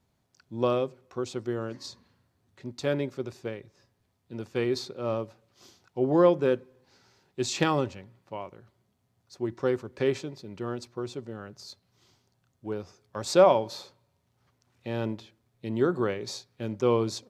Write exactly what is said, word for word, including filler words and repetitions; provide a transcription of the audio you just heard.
love, perseverance, contending for the faith in the face of a world that is challenging, Father. So we pray for patience, endurance, perseverance with ourselves and in your grace and those